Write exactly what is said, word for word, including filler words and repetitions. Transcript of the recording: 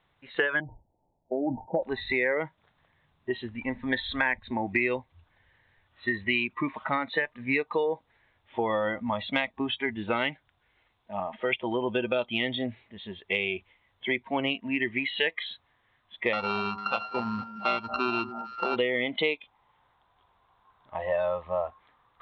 seven Old Cutlass Sierra. This is the infamous Smacksmobile. This is the proof of concept vehicle for my Smack Booster design. Uh, first, a little bit about the engine. This is a three point eight liter V six. It's got a custom fabricated cold air intake. I have uh,